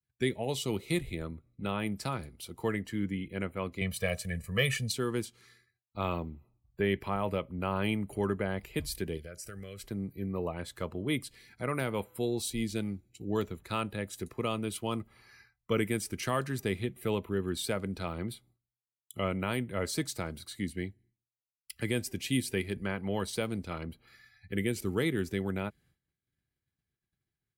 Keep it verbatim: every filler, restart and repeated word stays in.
They also hit him nine times. According to the N F L Game Stats and Information Service, um, they piled up nine quarterback hits today. That's their most in, in the last couple weeks. I don't have a full season worth of context to put on this one, but against the Chargers, they hit Phillip Rivers seven times, uh, nine, uh, six times, excuse me. Against the Chiefs, they hit Matt Moore seven times, and against the Raiders, they were not.